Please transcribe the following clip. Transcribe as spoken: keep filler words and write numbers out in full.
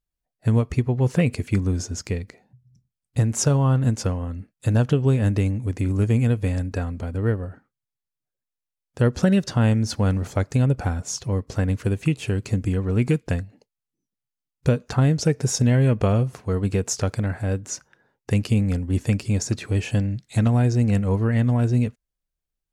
and what people will think if you lose this gig. And so on and so on, inevitably ending with you living in a van down by the river. There are plenty of times when reflecting on the past or planning for the future can be a really good thing. But times like the scenario above, where we get stuck in our heads, thinking and rethinking a situation, analyzing and overanalyzing it,